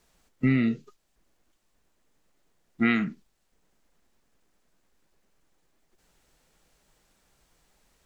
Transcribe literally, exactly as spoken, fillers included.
امم. امم.